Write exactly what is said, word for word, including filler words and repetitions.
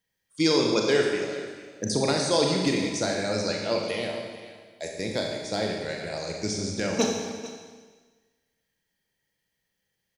feeling what they're feeling. And so when I saw you getting excited, I was like, oh, damn, I think I'm excited right now. Like, this is dope.